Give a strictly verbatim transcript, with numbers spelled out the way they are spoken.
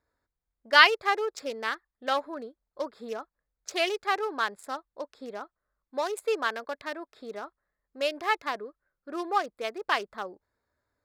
ଗାଈଠାରୁ ଛେନା, ଲହୁଣୀ ଓ ଘିଅ, ଛେଳିଠାରୁ ମାଂସ ଓ କ୍ଷୀର, ମଇଁଷିମାନଙ୍କଠାରୁ କ୍ଷୀର, ମେଣ୍ଢାଠାରୁ ରୁମ ଇତ୍ୟାଦି ପାଇଥାଉ ।